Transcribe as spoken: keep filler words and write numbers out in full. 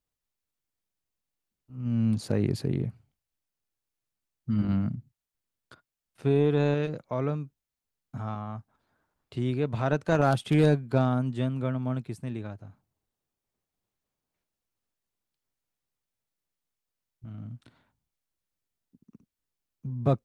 हम्म, सही है सही है। हम्म। फिर है ओलम हाँ, ठीक है। भारत का राष्ट्रीय गान जन गण मन किसने लिखा था? हम्म।